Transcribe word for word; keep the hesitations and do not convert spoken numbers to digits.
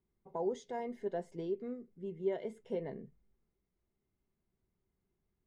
Baustein für das Leben, wie wir es kennen.